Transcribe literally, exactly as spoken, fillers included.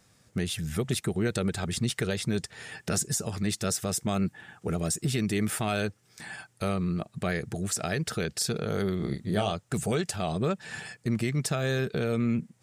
mich wirklich gerührt. Damit habe ich nicht gerechnet. Das ist auch nicht das, was man oder was ich in dem Fall ähm, bei Berufseintritt äh, ja gewollt habe. Im Gegenteil, ähm,